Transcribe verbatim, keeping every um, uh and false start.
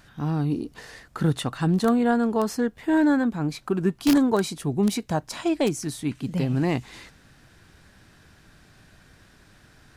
아, 그렇죠. 감정이라는 것을 표현하는 방식, 그리고 느끼는 것이 조금씩 다 차이가 있을 수 있기 네. 때문에